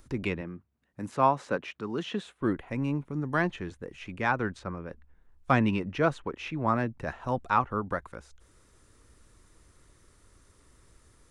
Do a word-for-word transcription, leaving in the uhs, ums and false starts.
to get him, and saw such delicious fruit hanging from the branches that she gathered some of it, finding it just what she wanted to help out her breakfast.